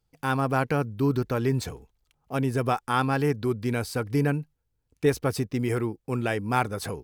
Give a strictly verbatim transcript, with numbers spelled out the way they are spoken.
आमाबाट दुध त लिन्छौ अनि जब आमाले दुध दिन सक्दिनन्, त्यसपछि तिमीहरू उनलाई मार्दछौ।